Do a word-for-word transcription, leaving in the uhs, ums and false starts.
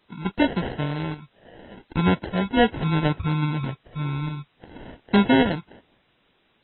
못했었어요. 아마 자기가 전화가 되는 것 같아요. 그래서